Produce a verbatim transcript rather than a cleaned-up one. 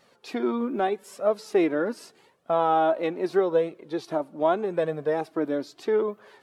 two nights of Seders. Uh, in Israel, they just have one, and then in the diaspora, there's two.